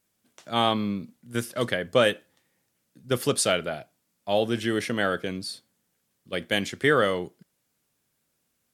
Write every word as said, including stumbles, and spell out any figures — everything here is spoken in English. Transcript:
um, this okay, but the flip side of that, all the Jewish Americans, like Ben Shapiro,